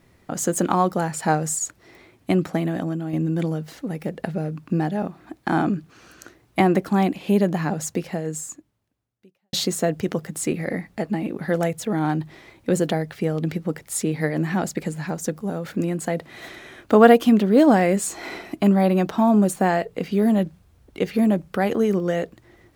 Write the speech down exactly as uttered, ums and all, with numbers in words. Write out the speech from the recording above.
So it's an all-glass house in Plano, Illinois, in the middle of like a, of a meadow. Um, and the client hated the house because, because she said people could see her at night. Her lights were on. It was a dark field, and people could see her in the house because the house would glow from the inside. But what I came to realize in writing a poem was that if you're in a if you're in a brightly lit